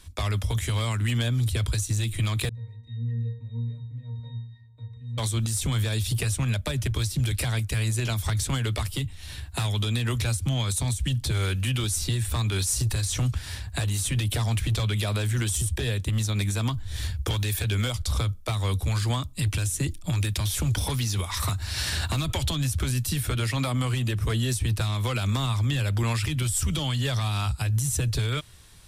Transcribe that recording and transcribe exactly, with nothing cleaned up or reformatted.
par le procureur lui-même qui a précisé qu'une enquête avait été immédiatement ouverte, mais après plusieurs auditions et vérifications, il n'a pas été possible de caractériser l'infraction et le parquet a ordonné le classement sans suite du dossier. Fin de citation. À l'issue des quarante-huit heures de garde à vue, le suspect a été mis en examen pour des faits de meurtre par conjoint et placé en détention provisoire. Un important dispositif de gendarmerie déployé suite à un vol à main armée à la boulangerie de Soudan hier à dix-sept heures.